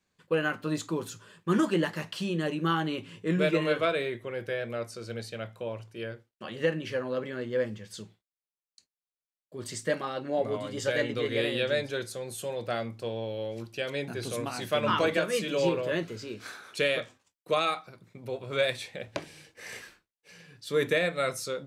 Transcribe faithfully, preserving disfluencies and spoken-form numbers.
quello è un altro discorso, ma non che la cacchina rimane e lui Beh, viene... non mi pare che con Eternals se ne siano accorti, eh. No, gli Eterni c'erano da prima degli Avengers, col sistema nuovo no, di satelliti degli che Avengers. Gli Avengers non sono tanto ultimamente tanto sono, si fanno ah, un po' i cazzi loro, sì, sì. Cioè qua boh, vabbè, cioè su Eternals